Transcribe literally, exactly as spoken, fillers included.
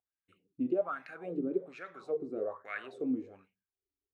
Nindeeba abantu abaingi barikujaguza okuzaarwa kwa Yesu omujungu.